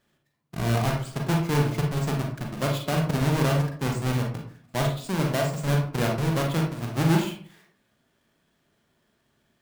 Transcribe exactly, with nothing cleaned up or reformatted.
Ако сте по-чули, защото не се докато, обаче там при много разликата е следната. Вашите си на бас са снят приятно, обаче ако загубиш,